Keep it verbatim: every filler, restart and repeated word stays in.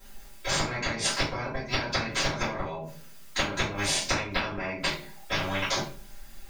Ychwanegais cyfarwyddiadau diddorol, gan gynnwys teimdameg, enwyd